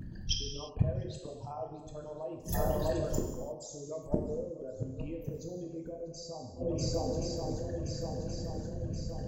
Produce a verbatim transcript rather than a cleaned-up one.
Should not perish but have eternal life. Eternal life. God so loved the world that he gave his only begotten Son. His Son, his Son, his Son, his Son, his Son.